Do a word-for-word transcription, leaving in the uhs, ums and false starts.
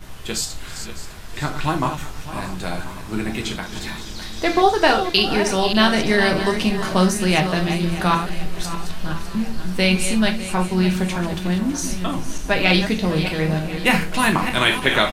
Just, just climb up, and uh, we're going to get you back to town. They're both about eight years old now that you're looking closely at them, and you've got. They seem like probably fraternal twins. Oh. But yeah, you could totally carry them. Yeah, climb up. And I pick up